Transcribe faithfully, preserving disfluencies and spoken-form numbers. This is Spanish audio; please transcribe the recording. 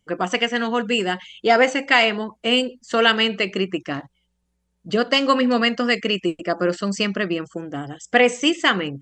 Lo que pasa es que se nos olvida y a veces caemos en solamente criticar. Yo tengo mis momentos de crítica, pero son siempre bien fundadas. Precisamente